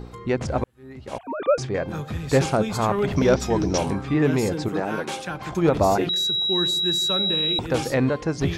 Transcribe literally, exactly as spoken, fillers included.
Jetzt aber will ich auch werden. Okay, so deshalb habe ich mir vorgenommen, viel mehr zu lernen. Früher war ich. Das änderte sich